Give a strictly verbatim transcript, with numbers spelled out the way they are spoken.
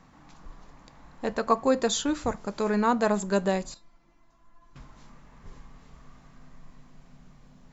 Это какой-то шифр, который надо разгадать.